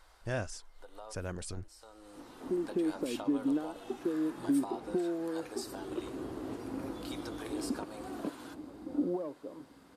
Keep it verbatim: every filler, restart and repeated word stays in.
Yes, said Emerson. In case I did not say it before, keep the prayers coming. Welcome.